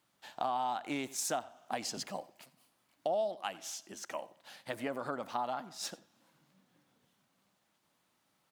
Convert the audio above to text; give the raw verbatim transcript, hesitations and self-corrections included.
Uh, it's uh, ice is cold. All ice is cold. Have you ever heard of hot ice?